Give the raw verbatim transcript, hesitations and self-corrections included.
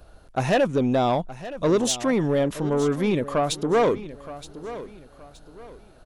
Ahead of them now, a little stream ran from a ravine across the road.